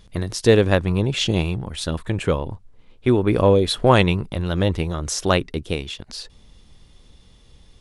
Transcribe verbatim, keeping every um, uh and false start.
and instead of having any shame or self-control, he will be always whining and lamenting on slight occasions.